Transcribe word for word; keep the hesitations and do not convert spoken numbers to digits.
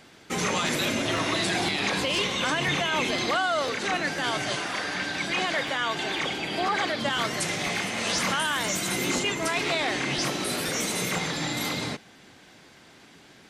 Neutralize them with your laser cannon. See? one hundred thousand. Whoa, two hundred thousand. three hundred thousand. four hundred thousand. Five. He's shooting right there.